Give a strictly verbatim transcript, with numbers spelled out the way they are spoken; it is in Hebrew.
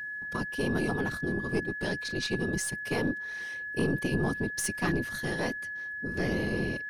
פרקים. היום אנחנו עם רבית בפרק שלישי ומסכם עם טעימות מפסיקה נבחרת,